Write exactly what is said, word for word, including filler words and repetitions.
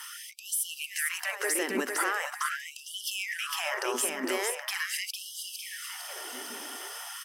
thirty-nine percent with Prime. Candles. Then